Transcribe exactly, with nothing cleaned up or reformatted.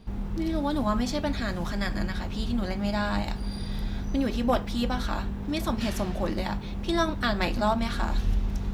ไม่รู้ว่าหนูว่าไม่ใช่ปัญหาหนูขนาดนั้นนะคะพี่ที่หนูเล่นไม่ได้อะมันอยู่ที่บทพี่ปะคะไม่สมเหตุสมผลเลยอะพี่ลองอ่านใหม่อีกรอบไหมคะ